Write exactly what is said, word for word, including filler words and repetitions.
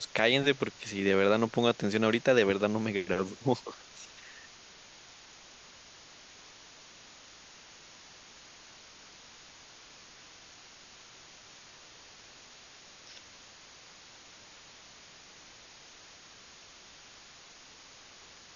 cállense porque si de verdad no pongo atención ahorita, de verdad no me gradúo.